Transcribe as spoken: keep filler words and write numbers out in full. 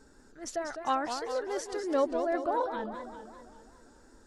Mister Arson and Mister Noble are gone.